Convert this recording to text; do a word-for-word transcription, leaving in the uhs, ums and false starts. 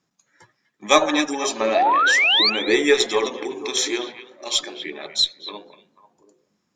Va guanyar dues medalles, una d'elles d'or en puntuació, als Campionats del món.